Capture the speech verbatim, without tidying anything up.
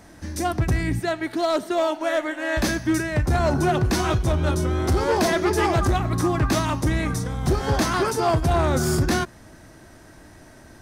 Company send me close, so I'm wearing them. If you didn't know, well, I'm from the burn. Everything I drop recorded by me. I'm from Earth.